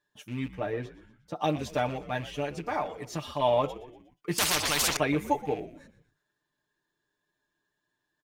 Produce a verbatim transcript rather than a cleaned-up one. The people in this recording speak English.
from new players to understand what Manchester United's about. It's a hard, it's a hard place to play your football.